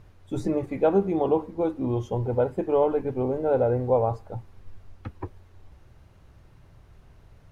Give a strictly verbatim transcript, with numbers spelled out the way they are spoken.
Su significado etimológico es dudoso, aunque parece probable que provenga de la lengua vasca.